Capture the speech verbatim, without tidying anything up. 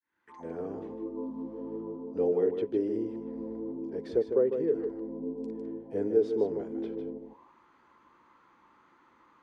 Now, nowhere to be except right here, in this moment.